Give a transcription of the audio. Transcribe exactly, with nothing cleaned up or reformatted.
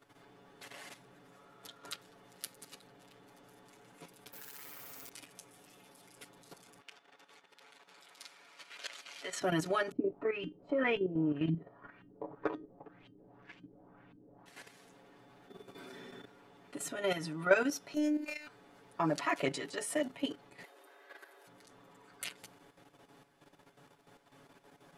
This one is one, two, three, chili. This one is rose pink. On the package, it just said pink.